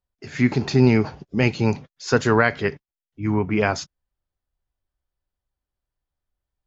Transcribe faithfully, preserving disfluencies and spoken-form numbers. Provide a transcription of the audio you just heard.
If you continue making such a racket, you will be asked